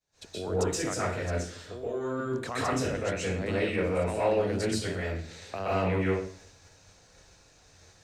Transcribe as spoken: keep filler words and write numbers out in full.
Or or TikTok TikTok has, has, or content content production, production, right? right? You You have have a a following following on on Instagram. Instagram. Um, Um, you